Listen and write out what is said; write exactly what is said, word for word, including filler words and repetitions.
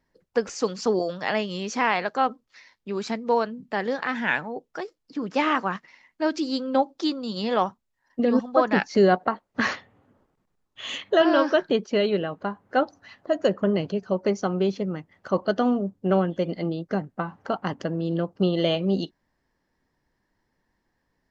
ตึกสูงสูงอะไรอย่างงี้ใช่แล้วก็อยู่ชั้นบนแต่เรื่องอาหารก็อยู่ยากว่ะเราจะยิงนกกินอย่างงี้เหรออยู่เดี๋ยวนกก็ติดข้างบนอ่ะเชื้อปะ แล้เอวนกก็ติดเชื้ออยู่แล้วปะก็ถ้าเกิดคนไหนที่เขาเป็นซอมบี้ใช่ไหมเขาก็ต้องนอนเป็นอันนี้ก่อนปะก็อาจจะมีนกมีแร้งมีอีก